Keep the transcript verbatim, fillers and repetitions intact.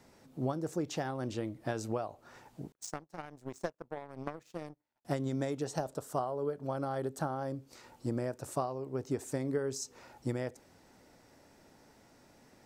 wonderfully challenging as well. Sometimes we set the ball in motion and you may just have to follow it one eye at a time. You may have to follow it with your fingers. You may have to